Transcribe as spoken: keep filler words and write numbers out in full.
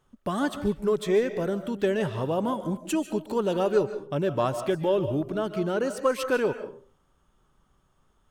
પાંચ ફૂટનો છે પરંતુ તેણે હવામાં ઊંચો કૂદકો લગાવ્યો અને બાસ્કેટબોલ હૂપના કિનારે સ્પર્શ કર્યો.